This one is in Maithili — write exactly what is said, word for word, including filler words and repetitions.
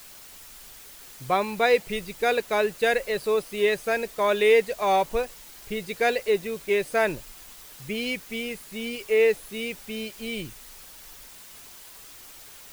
Bombay physical culture association college of physical education, B P C A C P E